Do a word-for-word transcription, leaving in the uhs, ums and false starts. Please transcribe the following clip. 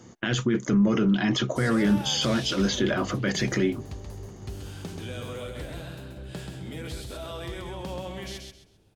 As with the modern antiquarian, sites are listed alphabetically.